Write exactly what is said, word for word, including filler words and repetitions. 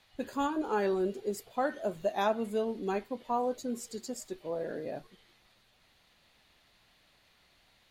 Pecan Island is part of the Abbeville Micropolitan Statistical Area.